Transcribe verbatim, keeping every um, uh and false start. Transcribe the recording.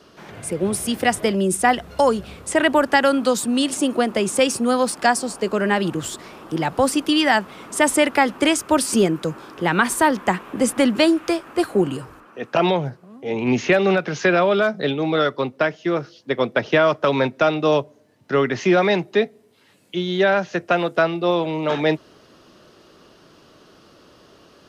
Según cifras del MinSal, hoy se reportaron dos mil cincuenta y seis nuevos casos de coronavirus y la positividad se acerca al tres por ciento, la más alta desde el veinte de julio. Estamos iniciando una tercera ola, el número de contagios, de contagiados está aumentando progresivamente y ya se está notando un aumento